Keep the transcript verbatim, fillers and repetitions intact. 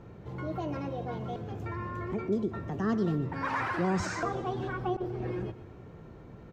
にせんななじゅうごえんで。はい、にリッターガーディレン。よし。